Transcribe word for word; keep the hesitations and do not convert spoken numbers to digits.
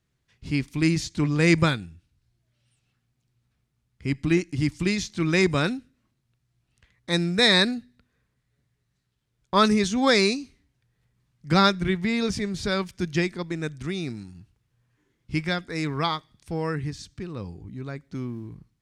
he flees to Laban. He, ple- he flees to Laban, and then on his way, God reveals himself to Jacob in a dream. He got a rock for his pillow. You like to